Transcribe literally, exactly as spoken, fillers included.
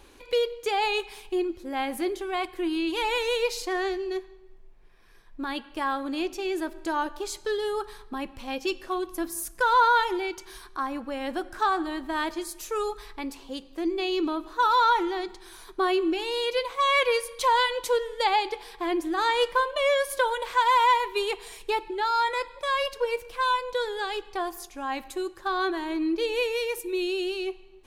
Day in pleasant recreation. My gown it is of darkish blue, my petticoats of scarlet. I wear the collar that is true, and hate the name of harlot. My maiden head is turned to lead, and like a millstone heavy. Yet none at night with candlelight doth strive to come and ease me.